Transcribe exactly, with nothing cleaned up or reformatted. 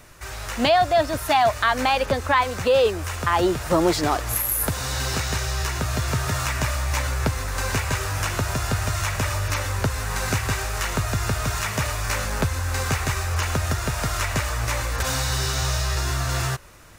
Meu Deus do céu, American Crime Games. Aí vamos nós.